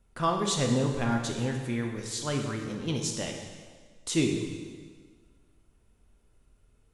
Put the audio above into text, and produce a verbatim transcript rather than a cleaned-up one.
Congress had no power to interfere with slavery in any state. two.